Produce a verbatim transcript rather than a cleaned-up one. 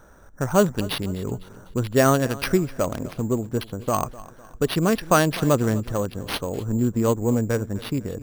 Her husband, she knew, was down at a tree felling some little distance off, but she might find some other intelligent soul who knew the old woman better than she did.